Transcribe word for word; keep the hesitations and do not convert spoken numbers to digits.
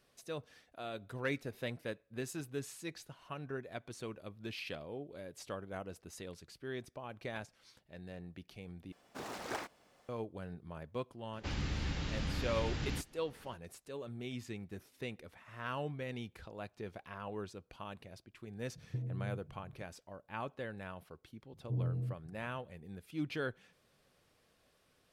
Still uh, great to think that this is the six hundredth episode of the show. It started out as the Sales Experience podcast and then became the show when my book launched. And so it's still fun. It's still amazing to think of how many collective hours of podcasts between this and my other podcasts are out there now for people to learn from now and in the future.